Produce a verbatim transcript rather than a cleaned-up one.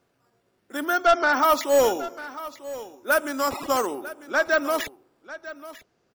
Remember my household. Let me not sorrow. Let them not. Let them not.